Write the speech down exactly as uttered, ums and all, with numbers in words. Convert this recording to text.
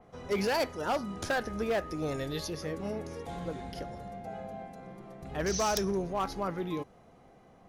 Exactly. I was practically at the end, and it's just said, mm, let me kill him. Everybody who watched my video